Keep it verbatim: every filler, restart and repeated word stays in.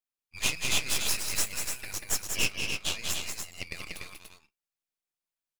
Мужчина еще не слышал, не мертвым.